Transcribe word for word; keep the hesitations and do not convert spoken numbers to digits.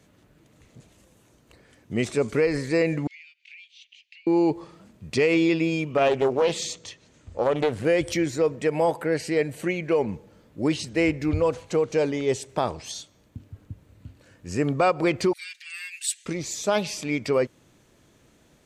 Mister President, we are preached to daily by the West on the virtues of democracy and freedom, which they do not totally espouse. Zimbabwe took arms precisely to